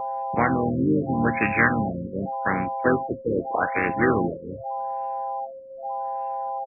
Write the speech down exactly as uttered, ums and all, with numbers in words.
My name is Richard Journal from Place to Place Arcade Railway.